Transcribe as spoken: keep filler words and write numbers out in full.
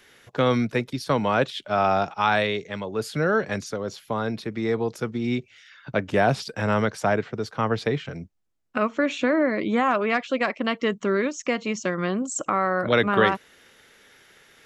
Welcome. Thank you so much. Uh, I am a listener, and so it's fun to be able to be a guest, and I'm excited for this conversation. Oh, for sure. Yeah, we actually got connected through Sketchy Sermons. Our What a my great